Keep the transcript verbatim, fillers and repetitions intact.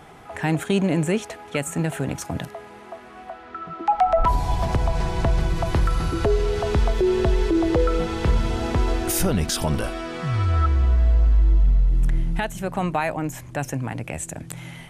Kein Frieden in Sicht, jetzt in der Phoenix-Runde. Phoenix-Runde. Herzlich willkommen bei uns, das sind meine Gäste.